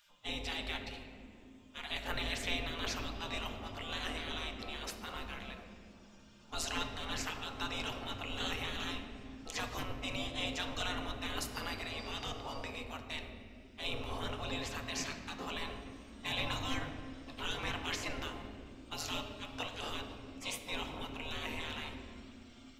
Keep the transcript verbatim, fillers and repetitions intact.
এই জায়গাটি, আর এখানে এসে নানা সাবাগদাদি রহমাতুল্লাহি আলাইহি তিনি আস্তানা গাড়লেন। হযরত নানা সাবাগদাদি রহমাতুল্লাহি আলাইহি যখন তিনি এই জঙ্গলের মধ্যে আস্তানা গেড়ে ইবাদত বন্দেগী করতেন, এই মহান ওলির সাথে সাক্ষাৎ হলেন টেলিনগর গ্রামের বাসিন্দা হযরত আব্দুল আহাদ চিশতি রহমাতুল্লাহি আলাইহি।